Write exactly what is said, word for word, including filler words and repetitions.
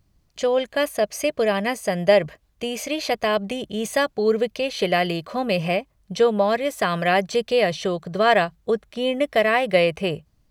चोल का सबसे पुराना संदर्भ तीसरी शताब्दी ईसा पूर्व के शिलालेखों में है, जो मौर्य साम्राज्य के अशोक द्वारा उत्कीर्ण कराए गए थे।